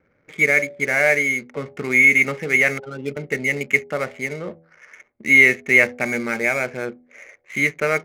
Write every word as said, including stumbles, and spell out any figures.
girar y girar y construir y no se veía nada, yo no entendía ni qué estaba haciendo y, este, y hasta me mareaba, o sea, sí estaba